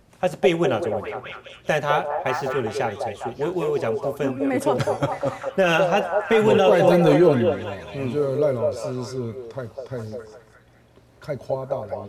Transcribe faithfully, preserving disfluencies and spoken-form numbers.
他是被问到这个问题，但他还是做了下的陈述。我我有讲部分，没错。那他被问到拜登的用语啊，我觉得赖老师是太太太夸大了。